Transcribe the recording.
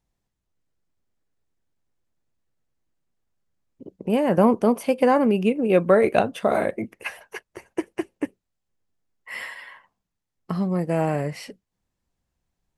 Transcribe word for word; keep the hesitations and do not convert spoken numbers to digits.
Yeah, don't don't take it out of me. Give me a break. I'm trying. Oh my gosh.